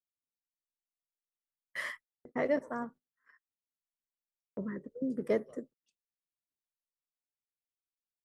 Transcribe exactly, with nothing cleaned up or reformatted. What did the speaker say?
حاجة صعبة. وبعدين بجد